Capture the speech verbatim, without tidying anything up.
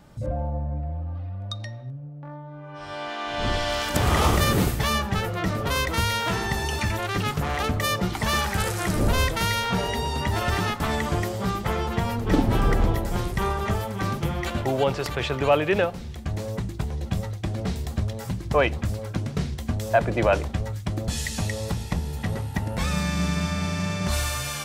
Who wants a special Diwali dinner? Wait. Happy Diwali.